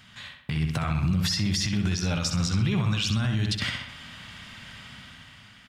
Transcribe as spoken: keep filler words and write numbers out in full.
І там, ну, всі, всі люди зараз на землі, вони ж знають